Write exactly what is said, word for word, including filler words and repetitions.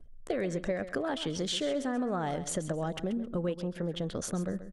There is a pair of galoshes as sure as I'm alive, said the watchman, awaking from a gentle slumber.